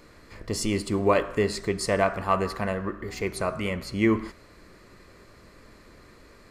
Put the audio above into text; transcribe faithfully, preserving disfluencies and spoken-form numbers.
to see as to what this could set up and how this kind of shapes up the M C U.